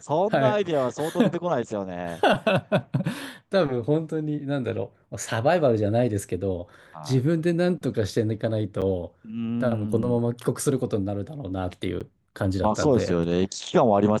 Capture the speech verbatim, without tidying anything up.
そんなアイはい。デアは相当出てこないですよね。多分本当に、なんだろう、サバイバルじゃないですけど、自はい。分で何とかしていかないと、うー多分このまん。ま帰国することになるだろうなっていう感じだっまあたんで、そうですよね。危機感はあります